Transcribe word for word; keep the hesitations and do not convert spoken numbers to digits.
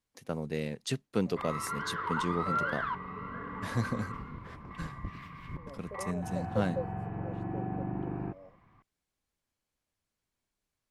てたので、じゅっぷんとかですね、じゅっぷん、じゅうごふんとか。だから全然、はい。